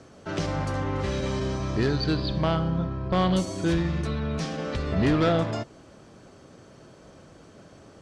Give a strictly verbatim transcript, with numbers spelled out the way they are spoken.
Here's a smile upon her face, new love